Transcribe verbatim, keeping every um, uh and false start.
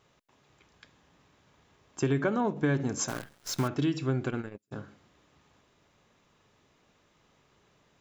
Телеканал «Пятница» смотреть в интернете.